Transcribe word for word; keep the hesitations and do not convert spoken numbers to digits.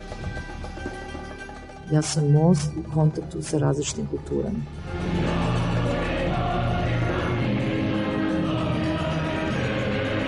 Ja sam most u kontaktu sa različitim kulturama.